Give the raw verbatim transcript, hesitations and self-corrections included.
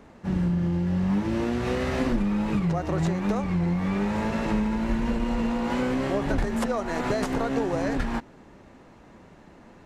quattrocento, molta attenzione, destra due,